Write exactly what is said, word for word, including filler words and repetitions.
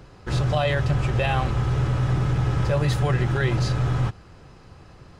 Supply air temperature down to at least forty degrees.